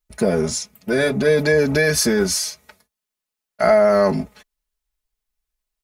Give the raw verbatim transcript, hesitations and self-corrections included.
because this is um